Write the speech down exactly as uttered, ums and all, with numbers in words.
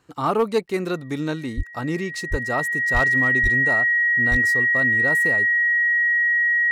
ಆರೋಗ್ಯ ಕೇಂದ್ರದ್ ಬಿಲ್ನಲ್ಲಿ ಅನಿರೀಕ್ಷಿತ ಜಾಸ್ತಿ ಚಾರ್ಜ್ ಮಾಡಿದ್ರಿಂದ ನಂಗ್ ಸ್ವಲ್ಪ ನಿರಾಸೆ ಆಯ್ತ್.